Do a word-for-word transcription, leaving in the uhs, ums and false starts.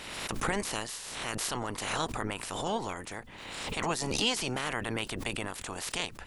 The princess had someone to help her make the hole larger. It was an easy matter to make it big enough to escape.